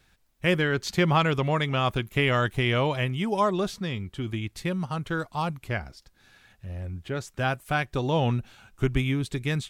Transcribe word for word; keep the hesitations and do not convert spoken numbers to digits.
Hey there, it's Tim Hunter, the Morning Mouth at K R K O, and you are listening to the Tim Hunter Oddcast. And just that fact alone could be used against